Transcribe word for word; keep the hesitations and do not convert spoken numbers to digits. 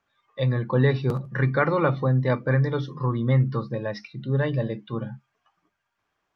En el colegio, Ricardo Lafuente aprende los rudimentos de la escritura y la lectura.